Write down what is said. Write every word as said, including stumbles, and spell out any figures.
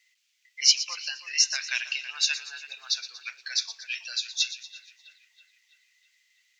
Es importante destacar que no son unas normas ortográficas completas o en sí.